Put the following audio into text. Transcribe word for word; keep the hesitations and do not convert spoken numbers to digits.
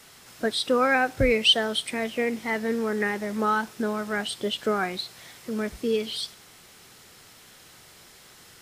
But store up for yourselves treasure in heaven, where neither moth nor rust destroys, and where thieves